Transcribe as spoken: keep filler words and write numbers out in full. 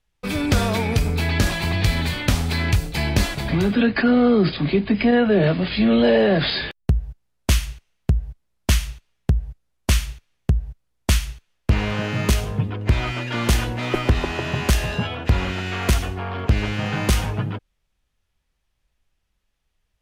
Come to the coast, we'll get together, have a few laughs.